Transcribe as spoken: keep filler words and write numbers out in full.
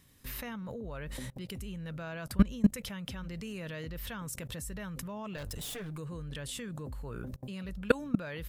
fem år, vilket innebär att hon inte kan kandidera i det franska presidentvalet tjugohundratjugosju. Enligt Bloomberg